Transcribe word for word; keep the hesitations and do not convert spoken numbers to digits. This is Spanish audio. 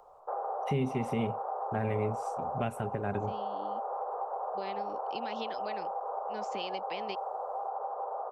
Sí, sí, sí. Dale, es bastante largo. Sí, bueno, imagino, bueno, no sé, depende.